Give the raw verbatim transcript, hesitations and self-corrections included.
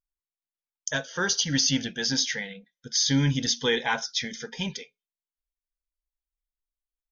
At first he received a business training, but soon he displayed aptitude for painting.